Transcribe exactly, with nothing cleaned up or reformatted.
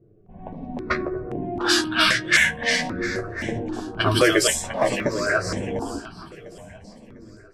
It's like a